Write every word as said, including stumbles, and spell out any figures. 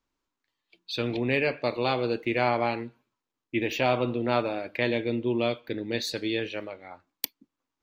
Sangonera parlava de tirar avant i deixar abandonada aquella gandula que només sabia gemegar.